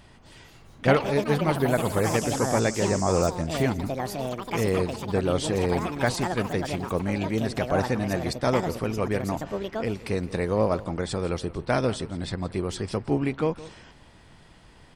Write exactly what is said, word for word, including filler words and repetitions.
Claro, es más bien la Conferencia Episcopal la que ha llamado la atención, ¿no? Eh, de los eh, casi treinta y cinco mil bienes que aparecen en el listado, que fue el Gobierno el que entregó al Congreso de los Diputados y con ese motivo se hizo público.